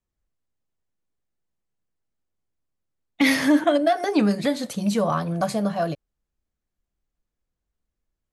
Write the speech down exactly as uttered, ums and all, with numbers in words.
那那你们认识挺久啊？你们到现在都还有联？